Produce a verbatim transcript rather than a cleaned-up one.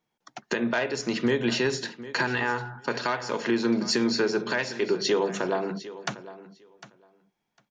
Wenn beides nicht möglich ist, kann er Vertragsauflösung beziehungsweise Preisreduzierung verlangen.